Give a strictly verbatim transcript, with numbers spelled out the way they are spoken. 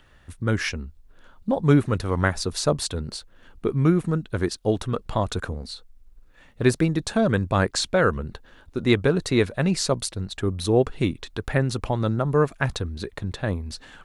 motion, not movement of a mass of substance, but movement of its ultimate particles. It has been determined by experiment that the ability of any substance to absorb heat depends upon the number of atoms it contains